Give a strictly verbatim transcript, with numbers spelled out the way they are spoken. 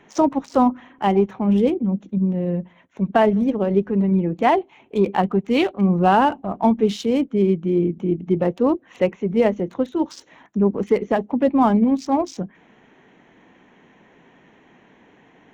cent pour cent à l'étranger, donc ils ne font pas vivre l'économie locale. Et à côté, on va euh, empêcher des, des, des, des bateaux d'accéder à cette ressource. Donc c'est ça a complètement un non-sens